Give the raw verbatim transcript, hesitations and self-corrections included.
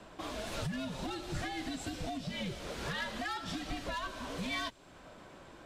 Le retrait de ce projet, un large débat et un